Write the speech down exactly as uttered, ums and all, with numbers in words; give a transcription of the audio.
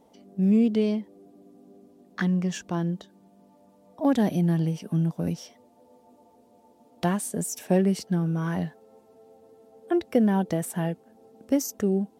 müde, angespannt oder innerlich unruhig. Das ist völlig normal und genau deshalb bist du